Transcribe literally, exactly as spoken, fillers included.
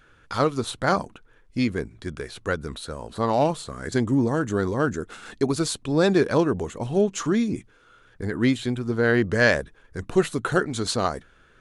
Out of the spout, even, did they spread themselves on all sides and grew larger and larger. It was a splendid elder bush, a whole tree, and it reached into the very bed and pushed the curtains aside.